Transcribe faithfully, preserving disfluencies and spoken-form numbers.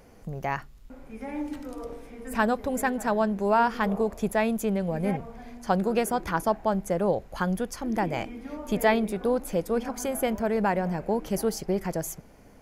산업통상자원부와 한국디자인진흥원은 전국에서 다섯 번째로 광주 첨단에 디자인주도 제조혁신센터를 마련하고 개소식을 가졌습니다.